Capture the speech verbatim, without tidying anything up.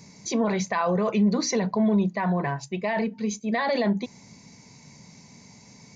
Il restauro indusse la comunità monastica a ripristinare l'antica